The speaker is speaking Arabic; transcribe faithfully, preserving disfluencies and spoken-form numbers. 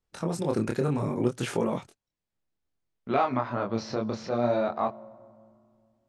خمس نقط، انت كده ما غلطتش في ولا واحده. لا، ما احنا بس بس